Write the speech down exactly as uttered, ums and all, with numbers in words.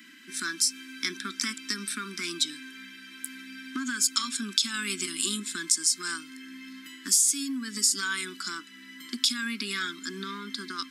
infants and protect them from danger. Mothers often carry their infants as well, as seen with this lion cub to carry the young unknown to the